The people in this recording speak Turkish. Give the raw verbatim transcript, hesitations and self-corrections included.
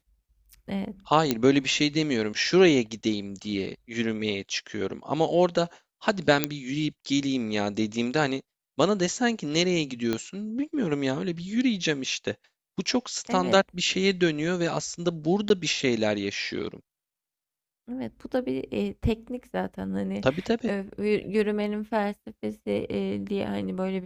Evet. Hayır, böyle bir şey demiyorum. Şuraya gideyim diye yürümeye çıkıyorum. Ama orada hadi ben bir yürüyüp geleyim ya dediğimde hani bana desen ki nereye gidiyorsun? Bilmiyorum ya, öyle bir yürüyeceğim işte. Bu çok Evet. standart bir şeye dönüyor ve aslında burada bir şeyler yaşıyorum. Evet, bu da bir e, teknik zaten hani Tabii tabii. e, yürümenin felsefesi e, diye hani böyle